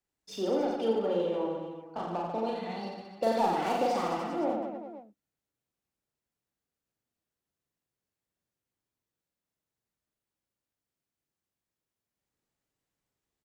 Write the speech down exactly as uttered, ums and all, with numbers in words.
Xỉu là tiêu bì rồi, còn bọc tôi hả, chơi thoải mái, chơi xài lắm luôn.